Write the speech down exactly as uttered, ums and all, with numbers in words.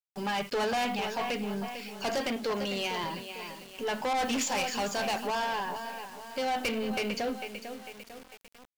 ไม้ตัวแรกเนี่ยเขาเป็นเขาจะเป็นตัวเมียแล้วก็นิสัยเขาจะแบบว่าเรียกว่าเป็นเป็นเจ้า